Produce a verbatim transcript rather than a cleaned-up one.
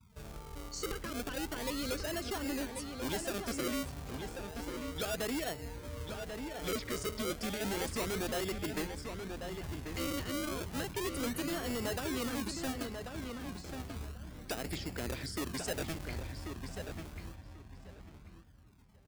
شبكة متعرف علي ليش أنا شو عملت؟ ولسه بتسألي؟ لا دريان لا دريان ليش كسبتي وقلتي لي إنه يسوع من مدايلك بالبيت؟ لأنه ما كنت منتبهة إنه مدعوية معي بالشام مدعوية معي بالشام بتعرفي شو كان رح يصير بسببك؟ كان رح يصير بسببك